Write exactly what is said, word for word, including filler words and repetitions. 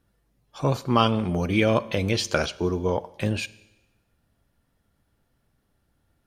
Hoffmann murió en Estrasburgo en su